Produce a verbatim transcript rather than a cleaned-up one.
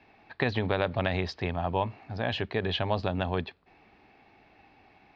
Kezdjünk bele ebbe a nehéz témába. Az első kérdésem az lenne, hogy